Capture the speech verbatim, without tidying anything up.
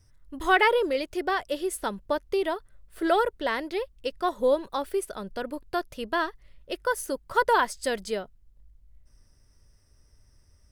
ଭଡ଼ାରେ ମିଳିଥିବା ଏହି ସମ୍ପତ୍ତିର ଫ୍ଲୋର୍ ପ୍ଲାନ୍‌ରେ ଏକ ହୋମ୍ ଅଫିସ୍ ଅନ୍ତର୍ଭୁକ୍ତ ଥିବା ଏକ ସୁଖଦ ଆଶ୍ଚର୍ଯ୍ୟ।